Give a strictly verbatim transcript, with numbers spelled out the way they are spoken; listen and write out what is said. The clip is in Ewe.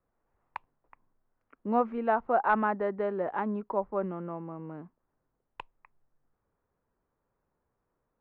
Ŋɔvi la ƒe amadede le anyikɔ ƒe nɔnɔme me.